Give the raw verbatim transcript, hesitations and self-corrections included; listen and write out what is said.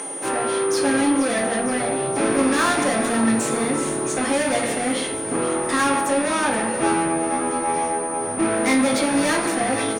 Swimming the other way. Well, now good Clement says, so here there fish, out of the water. And the two young fish